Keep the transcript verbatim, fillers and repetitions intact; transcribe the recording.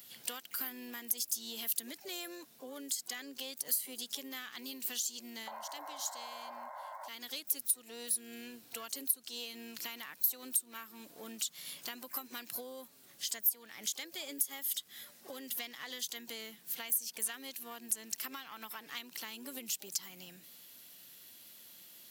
Dort kann man sich die Hefte mitnehmen und dann gilt es für die Kinder an den verschiedenen Stempelstellen kleine Rätsel zu lösen, dorthin zu gehen, kleine Aktionen zu machen und dann bekommt man pro Station einen Stempel ins Heft und wenn alle Stempel fleißig gesammelt worden sind, kann man auch noch an einem kleinen Gewinnspiel teilnehmen.